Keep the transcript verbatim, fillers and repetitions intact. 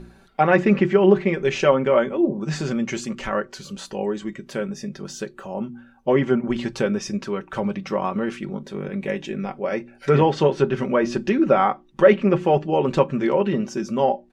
And I think if you're looking at this show and going, oh, this is an interesting character, some stories, we could turn this into a sitcom, or even we could turn this into a comedy drama if you want to engage it in that way. There's all sorts of different ways to do that. Breaking the fourth wall and talking to the audience is not